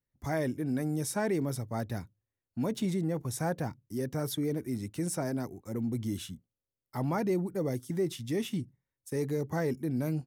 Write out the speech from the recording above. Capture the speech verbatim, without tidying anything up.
Fayil ɗin nan ya sare masa fata. Macijin ya fusata ya taso ya naɗe jikinsa yana ƙoƙarin buge shi. Amma da ya buɗe baki zai cije shi sai ga fayil ɗin nan